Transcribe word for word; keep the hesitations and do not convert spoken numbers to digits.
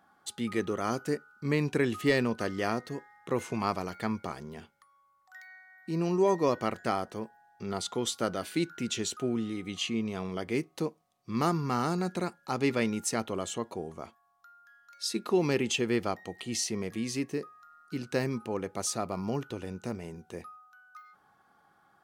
spighe dorate, mentre il fieno tagliato profumava la campagna. In un luogo apartato, nascosta da fitti cespugli vicini a un laghetto, mamma anatra aveva iniziato la sua cova. Siccome riceveva pochissime visite, il tempo le passava molto lentamente.